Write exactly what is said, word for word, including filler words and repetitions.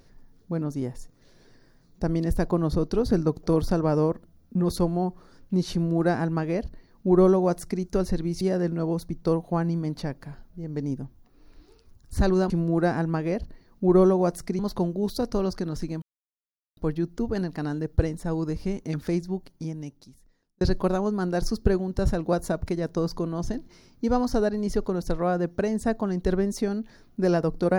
Buenos días. También está con nosotros el doctor Salvador Nozomo Nishimura Almaguer, urólogo adscrito al servicio del nuevo Hospital Juan y Menchaca. Bienvenido. Saludamos a Nishimura Almaguer, urólogo adscrito con gusto a todos los que nos siguen por YouTube, en el canal de Prensa U D G, en Facebook y en X. Les recordamos mandar sus preguntas al WhatsApp que ya todos conocen y vamos a dar inicio con nuestra rueda de prensa con la intervención de la doctora